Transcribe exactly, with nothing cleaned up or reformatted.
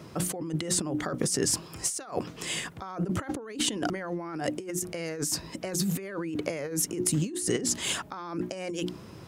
for medicinal purposes. So uh, the preparation of marijuana is as as varied as its uses, um, and it